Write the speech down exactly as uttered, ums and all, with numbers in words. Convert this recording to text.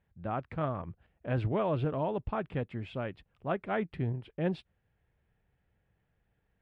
dot com, as well as at all the podcatcher sites like iTunes and